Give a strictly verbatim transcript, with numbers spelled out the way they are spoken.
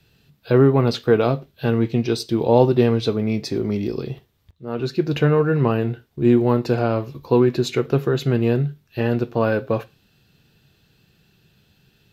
Everyone has crit up, and we can just do all the damage that we need to immediately. Now just keep the turn order in mind. We want to have Chloe to strip the first minion and apply a buff.